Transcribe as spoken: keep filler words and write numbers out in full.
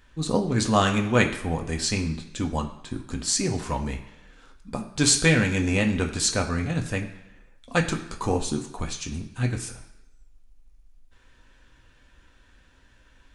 was always lying in wait for what they seemed to want to conceal from me, but despairing in the end of discovering anything, I took the course of questioning Agatha.